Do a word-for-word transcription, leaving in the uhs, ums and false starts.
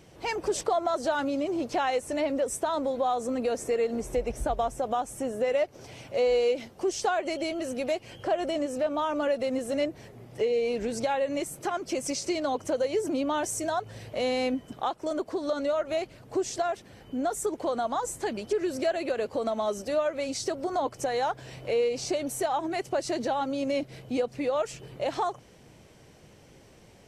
Hem Kuşkonmaz Camii'nin hikayesini hem de İstanbul Boğazı'nı gösterelim istedik sabah sabah sizlere. Ee, kuşlar dediğimiz gibi Karadeniz ve Marmara Denizi'nin E, rüzgarların tam kesiştiği noktadayız. Mimar Sinan e, aklını kullanıyor ve kuşlar nasıl konamaz? Tabii ki rüzgara göre konamaz diyor ve işte bu noktaya e, Şemsi Ahmet Paşa Camii'ni yapıyor. E, halk